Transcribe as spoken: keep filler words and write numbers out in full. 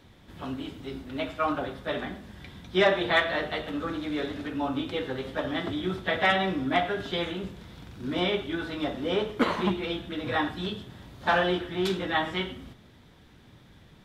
from this, this the next round of experiment. Here we had, I, I'm going to give you a little bit more details of the experiment. We used titanium metal shavings made using a lathe, three to eight milligrams each, thoroughly cleaned in acid,